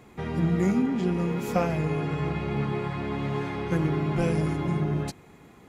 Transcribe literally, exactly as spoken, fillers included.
an angel on fire, and I'm burning.